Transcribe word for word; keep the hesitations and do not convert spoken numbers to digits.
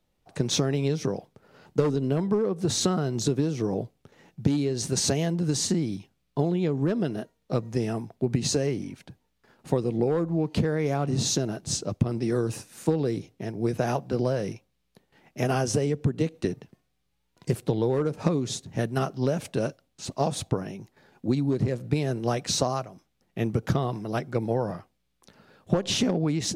concerning Israel. Though the number of the sons of Israel be as the sand of the sea, only a remnant of them will be saved. For the Lord will carry out his sentence upon the earth fully and without delay. And Isaiah predicted, if the Lord of hosts had not left us offspring, we would have been like Sodom and become like Gomorrah. What shall we